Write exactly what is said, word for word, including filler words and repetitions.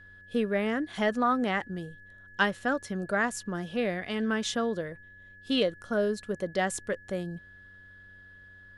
He ran headlong at me. I felt him grasp my hair and my shoulder. He had closed with a desperate thing.